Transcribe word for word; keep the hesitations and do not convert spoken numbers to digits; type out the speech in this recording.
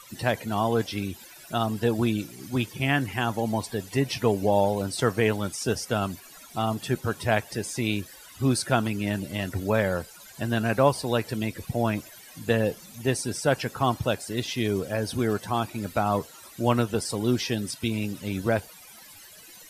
technology um, that we we can have almost a digital wall and surveillance system um, to protect, to see who's coming in and where. And then I'd also like to make a point that this is such a complex issue, as we were talking about one of the solutions being a ref